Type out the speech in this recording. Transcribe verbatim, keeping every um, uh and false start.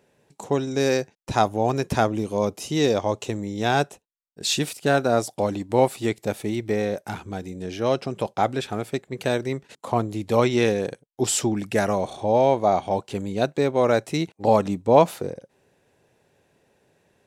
کل توان تبلیغاتی حاکمیت شیفت کرد از قالیباف یک دفعه‌ای به احمدی نژاد، چون تا قبلش همه فکر می‌کردیم کاندیدای اصولگراها و حاکمیت به عبارتی قالیبافه.